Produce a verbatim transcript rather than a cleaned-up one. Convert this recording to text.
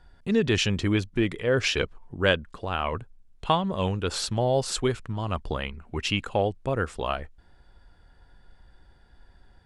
In addition to his big airship, Red Cloud, Tom owned a small, swift monoplane, which he called Butterfly.